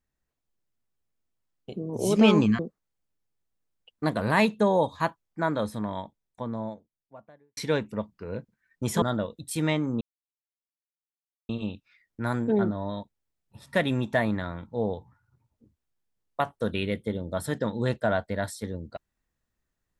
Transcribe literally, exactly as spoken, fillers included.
え、うん横断地面にな、歩。なんかライトをは、なんだろう、その、この、渡る白いブロックに、そう、なんだろう、一面に、なん、あうん。の、光みたいなんをバットで入れてるんか、それとも上から照らしてるんか。